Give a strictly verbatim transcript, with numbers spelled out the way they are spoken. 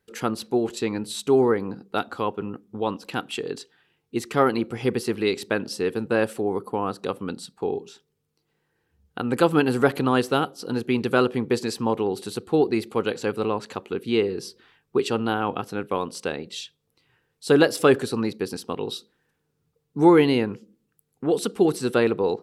transporting and storing that carbon once captured is currently prohibitively expensive and therefore requires government support. And the government has recognised that and has been developing business models to support these projects over the last couple of years, which are now at an advanced stage. So let's focus on these business models. Rory and Ian, what support is available